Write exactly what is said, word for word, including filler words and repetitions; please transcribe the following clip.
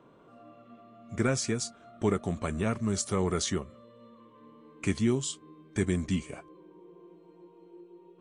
Gracias por acompañar nuestra oración. Que Dios te bendiga.